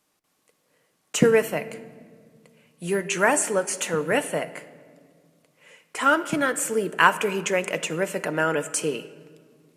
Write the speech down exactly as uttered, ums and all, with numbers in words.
Terrific. Your dress looks terrific. Tom cannot sleep after he drank a terrific amount of tea.